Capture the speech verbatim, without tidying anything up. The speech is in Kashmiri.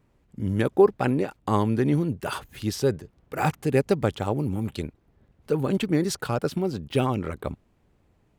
مےٚ کوٚر پننہ آمدنی ہُند دہَ فی صد پریٚتھ ریتھ بچاون ممکن، تہٕ وۄنۍ چھ میٲنس کھاتس منٛز جان رقم